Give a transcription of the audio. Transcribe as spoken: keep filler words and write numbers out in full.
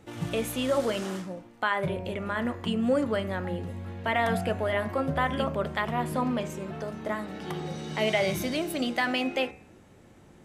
He sido buen hijo, padre, hermano y muy buen amigo, para los que podrán contarlo, y por tal razón me siento tranquilo, agradecido infinitamente